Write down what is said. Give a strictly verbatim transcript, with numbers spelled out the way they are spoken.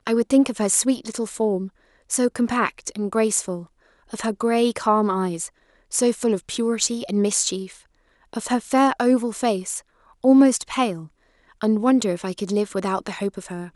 I would think of her sweet little form, so compact and graceful, of her grey, calm eyes, so full of purity and mischief, of her fair oval face, almost pale, and wonder if I could live without the hope of her.